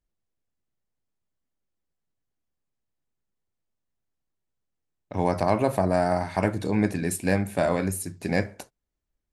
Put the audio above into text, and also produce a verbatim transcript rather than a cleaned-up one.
هو اتعرف على حركة أمة الإسلام في أوائل الستينات،